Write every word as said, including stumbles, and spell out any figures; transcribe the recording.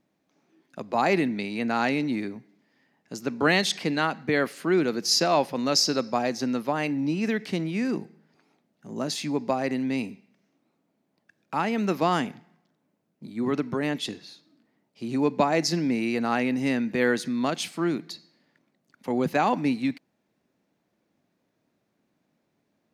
Abide in me, and I in you. As the branch cannot bear fruit of itself unless it abides in the vine, neither can you unless you abide in me. I am the vine, you are the branches. He who abides in me, and I in him, bears much fruit. For without me you